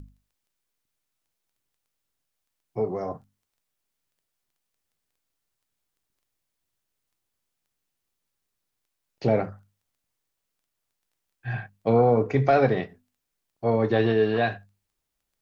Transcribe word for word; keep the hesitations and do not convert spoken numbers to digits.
Oh, wow. Claro. Oh, qué padre. Oh, ya, ya, ya, ya.